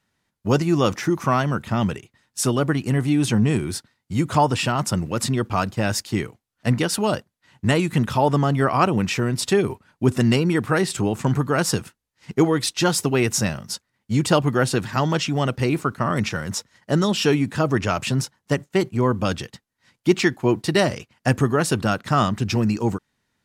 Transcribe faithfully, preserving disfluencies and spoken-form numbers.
Whether you love true crime or comedy, celebrity interviews or news, you call the shots on what's in your podcast queue. And guess what? Now you can call them on your auto insurance too with the Name Your Price tool from Progressive. It works just the way it sounds. You tell Progressive how much you want to pay for car insurance, and they'll show you coverage options that fit your budget. Get your quote today at progressive dot com to join the over